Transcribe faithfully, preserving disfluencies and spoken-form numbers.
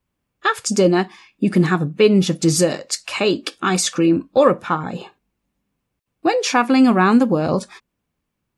After dinner, you can have a binge of dessert, cake, ice cream, or a pie. When travelling around the world,